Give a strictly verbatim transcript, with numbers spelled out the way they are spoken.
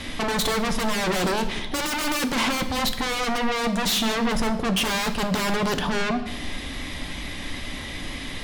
almost everything already, and then I had the happiest girl in the world this year with Uncle Jack and Donald at home.